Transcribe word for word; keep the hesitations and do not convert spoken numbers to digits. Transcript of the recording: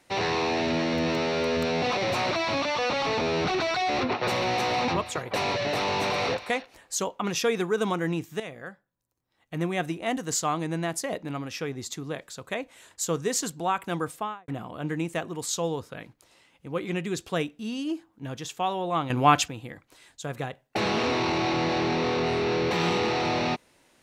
Whoops, sorry. Okay, so I'm going to show you the rhythm underneath there, and then we have the end of the song, and then that's it. And then I'm going to show you these two licks, okay? So this is block number five now, underneath that little solo thing. And what you're going to do is play E. Now just follow along and watch me here. So I've got